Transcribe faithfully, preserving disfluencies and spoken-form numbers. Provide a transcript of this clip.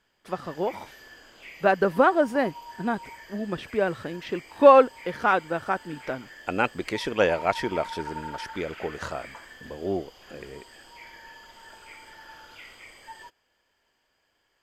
טווח ארוך, והדבר הזה, ענת, הוא משפיע על החיים של כל אחד ואחת מאיתנו. ענת, בקשר להערה שלך שזה משפיע על כל אחד, ברור.